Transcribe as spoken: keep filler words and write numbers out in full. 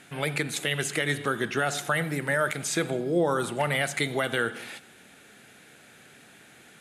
Lincoln's famous Gettysburg Address framed the American Civil War as one asking whether